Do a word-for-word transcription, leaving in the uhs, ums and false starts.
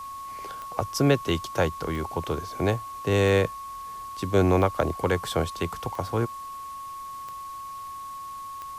集めていきたいということですよね。で、自分の中にコレクションしていくとか、そういう